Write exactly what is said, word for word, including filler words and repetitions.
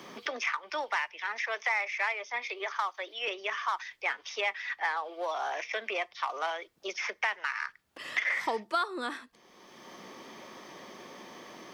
移动强度吧，比方说在十二月三十一号和一月一号两天，呃，我分别跑了一次半马。好棒啊！